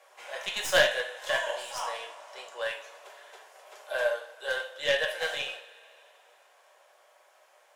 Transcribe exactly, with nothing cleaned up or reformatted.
I think it's like a Japanese name. I think like, uh, uh yeah, definitely.